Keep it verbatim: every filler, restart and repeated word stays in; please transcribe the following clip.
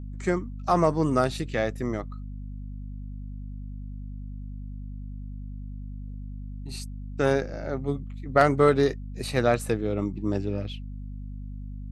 Hüküm ama bundan şikayetim yok. İşte e, bu ben böyle şeyler seviyorum, bilmeceler.